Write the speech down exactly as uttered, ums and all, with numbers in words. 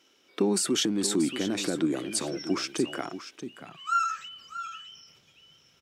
Tu słyszymy sójkę naśladującą puszczyka.